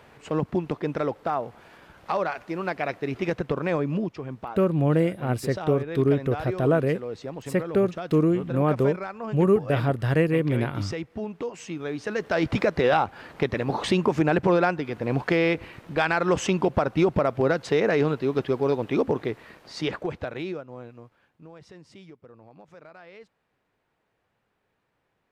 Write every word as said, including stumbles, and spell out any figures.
son los puntos que entra al octavo. Ahora, tiene una característica este torneo, hay muchos empates. Sector Mone ar sector Turui Totha Talare, sector Turui Noa do Murud Dahar Dharere Mena. veintiséis puntos, si revisas la estadística te da que tenemos cinco finales por delante y que tenemos que ganar los cinco partidos para poder acceder. Ahí es donde te digo que estoy de acuerdo contigo, porque si es cuesta arriba, no es, no, no es sencillo, pero nos vamos a aferrar a eso.